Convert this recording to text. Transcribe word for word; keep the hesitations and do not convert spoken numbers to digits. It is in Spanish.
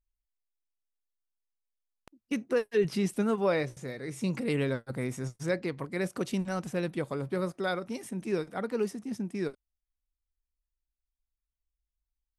¿Qué tal el chiste? No puede ser. Es increíble lo que dices. O sea que porque eres cochina no te sale piojo. Los piojos, claro, tiene sentido. Ahora que lo dices, tiene sentido.